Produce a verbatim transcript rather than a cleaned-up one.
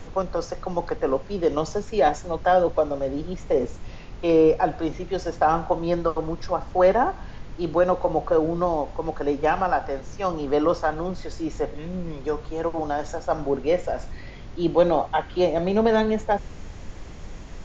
entonces como que te lo piden. No sé si has notado cuando me dijiste que al principio se estaban comiendo mucho afuera y bueno, como que uno como que le llama la atención y ve los anuncios y dice, mmm, yo quiero una de esas hamburguesas. Y bueno, aquí a mí no me dan estas